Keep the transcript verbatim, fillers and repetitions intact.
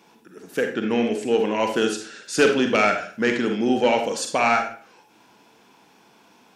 affect the normal flow of an offense simply by making them move off a spot